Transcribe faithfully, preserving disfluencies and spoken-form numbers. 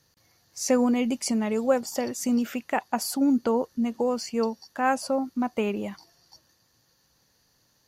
Según el diccionario Webster, significa asunto, negocio, caso, materia.